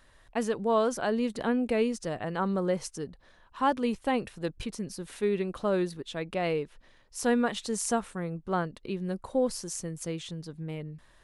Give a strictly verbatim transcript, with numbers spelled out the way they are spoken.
As it was, I lived ungazed at and unmolested, hardly thanked for the pittance of food and clothes which I gave. So much does suffering blunt even the coarsest sensations of men.